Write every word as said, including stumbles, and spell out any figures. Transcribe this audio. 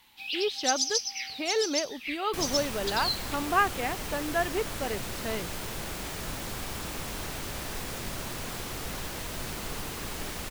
ई शब्द खेलमे उपयोग होयवला खम्भाकेँ सन्दर्भित करैत छै।